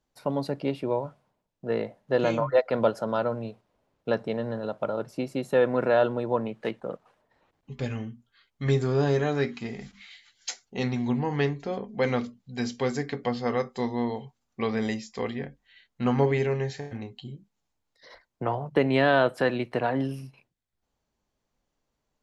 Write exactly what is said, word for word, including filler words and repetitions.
famosa aquí de Chihuahua, de, de la Sí, novia que embalsamaron y la tienen en el aparador. Sí, sí, se ve muy real, muy bonita y todo. pero mi duda era de que en ningún momento, bueno, después de que pasara todo lo de la historia, no movieron ese maniquí. No, tenía, o sea, literal,